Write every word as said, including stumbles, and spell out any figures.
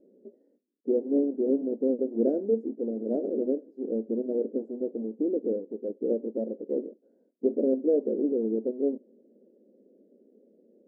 tienen, tienen motores grandes y que los grandes obviamente eh, tienen mayor consumo de combustible que, que cualquier otro carro pequeño. Yo, por ejemplo, te digo, yo tengo